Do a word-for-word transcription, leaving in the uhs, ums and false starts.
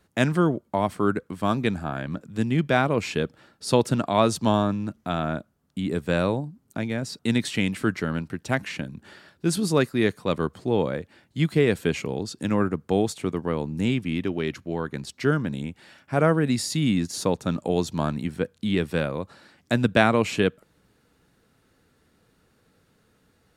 Enver offered Wangenheim the new battleship Sultan Osman uh, I Evel, I guess, in exchange for German protection. This was likely a clever ploy. U K officials, in order to bolster the Royal Navy to wage war against Germany, had already seized Sultan Osman I Evel, and the battleship